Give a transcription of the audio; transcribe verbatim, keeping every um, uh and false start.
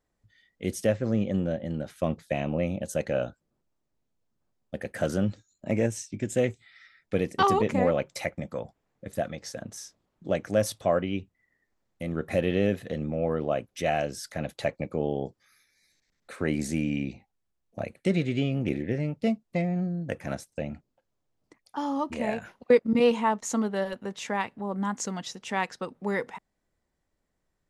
It's definitely in the in the funk family. It's like a like a cousin, I guess you could say, but it's it's a Oh, bit more okay. like technical, if that makes sense. Like less party and repetitive, and more like jazz, kind of technical, crazy, like ding ding ding ding ding, that kind of thing. Oh, okay. Yeah. Where it may have some of the the track, well, not so much the tracks, but where it